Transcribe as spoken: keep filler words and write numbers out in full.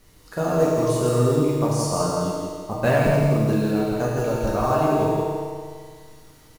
Cave conservano lunghi passaggi, aperti con delle arcate laterali o